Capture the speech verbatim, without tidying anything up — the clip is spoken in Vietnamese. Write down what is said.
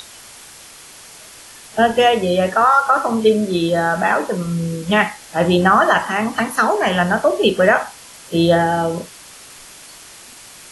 Ok, vậy có có thông tin gì báo cho mình nha. Tại vì nói là tháng tháng sáu này là nó tốt nghiệp rồi đó. Thì uh,